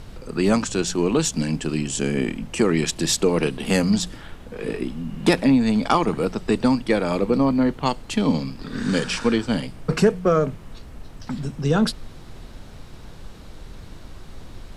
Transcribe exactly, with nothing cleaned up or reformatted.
the youngsters who are listening to these uh, curious, distorted hymns uh, get anything out of it that they don't get out of an ordinary pop tune. Mitch, what do you think? Kip, uh, the, the youngsters